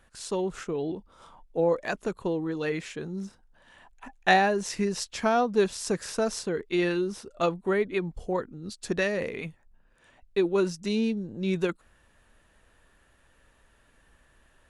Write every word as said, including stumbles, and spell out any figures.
social, or ethical relations, as his childish successor is of great importance today. It was deemed neither